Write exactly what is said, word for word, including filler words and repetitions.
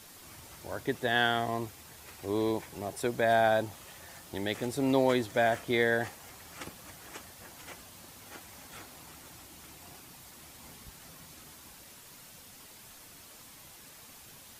Work it down. Ooh, not so bad. You're making some noise back here.